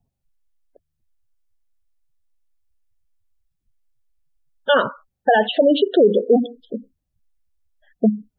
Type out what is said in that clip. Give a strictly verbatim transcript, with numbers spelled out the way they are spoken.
Ah, praticamente tudo. O,